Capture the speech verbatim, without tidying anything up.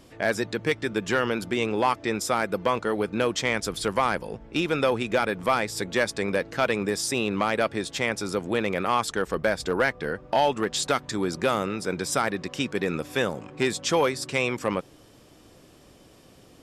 as it depicted the Germans being locked inside the bunker with no chance of survival, even though he got advice suggesting that cutting this scene might up his chances of winning an Oscar for Best Director. Aldrich stuck to his guns and decided to keep it in the film. His choice came from a